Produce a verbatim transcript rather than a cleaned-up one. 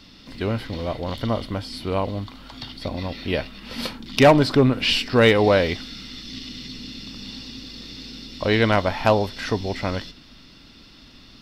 do anything with that one. I think that's messes with that one. Is that one up? Yeah. Get on this gun straight away. Or you're going to have a hell of trouble trying to